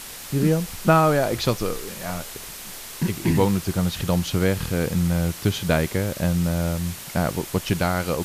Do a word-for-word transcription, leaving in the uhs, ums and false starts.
Julian? Nou ja, ik zat... Uh, ja, ik, ik woon natuurlijk aan de Schiedamse weg uh, in uh, Tussendijken. En uh, ja, wat je daar uh, ook